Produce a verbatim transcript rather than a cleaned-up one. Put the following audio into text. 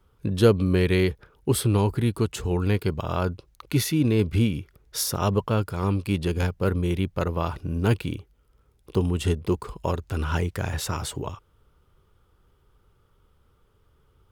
जब मेरे उस नौकरी को छोड़ने के बाद किसी ने भी साबका काम की जगह पर मेरी परवाह न की तो मुझे दुख और तन्हाई का एहसास हुआ।